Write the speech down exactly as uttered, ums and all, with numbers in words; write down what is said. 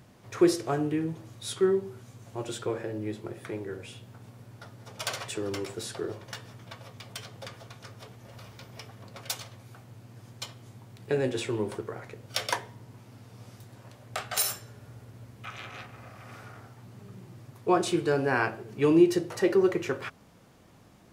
twist undo screw, I'll just go ahead and use my fingers to remove the screw. And then just remove the bracket. Once you've done that, you'll need to take a look at your